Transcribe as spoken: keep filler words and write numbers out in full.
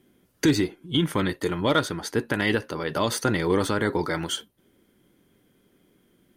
Tõsi, Infonetil on varasemast ette näidata vaid aastane eurosarja kogemus.